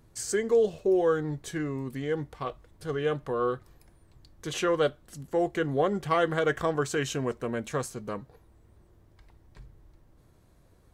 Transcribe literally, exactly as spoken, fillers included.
single horn to the imp to the Emperor to show that Vulcan one time had a conversation with them and trusted them.